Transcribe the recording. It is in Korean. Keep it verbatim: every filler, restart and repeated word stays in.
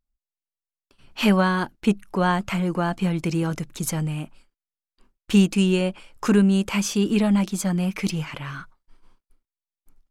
해와 빛과 달과 별들이 어둡기 전에 비 뒤에 구름이 다시 일어나기 전에 그리하라.